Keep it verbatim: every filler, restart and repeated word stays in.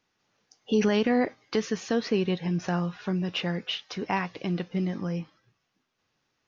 He later disassociated himself from the church to act independently.